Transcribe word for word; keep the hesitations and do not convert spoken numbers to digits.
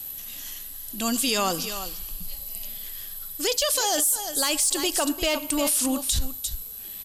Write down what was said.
Don't we all? Which of us likes to be compared to a fruit?